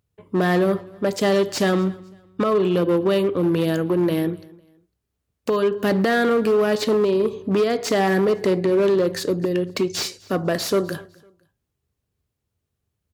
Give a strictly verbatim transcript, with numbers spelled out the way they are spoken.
malo macalo cam ma wi lobo weng omyero gunen. Pol pa dano giwaco ni biacara me tedo Rolex obedo tic pa basoga.